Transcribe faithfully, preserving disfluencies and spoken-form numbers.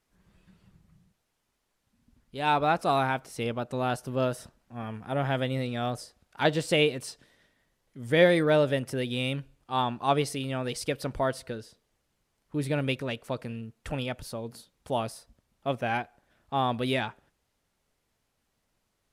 Yeah, but that's all I have to say about The Last of Us. Um, I don't have anything else. I just say it's very relevant to the game. Um, obviously, you know, they skipped some parts because who's going to make like fucking twenty episodes plus of that? Um, but yeah.